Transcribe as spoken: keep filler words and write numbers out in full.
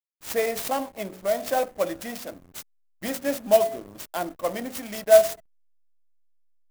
say some influential politicians, business moguls, and community leaders